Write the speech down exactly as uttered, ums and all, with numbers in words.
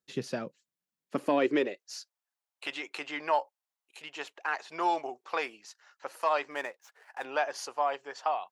yourself for five minutes. Could you could you not could you just act normal, please, for five minutes and let us survive this half?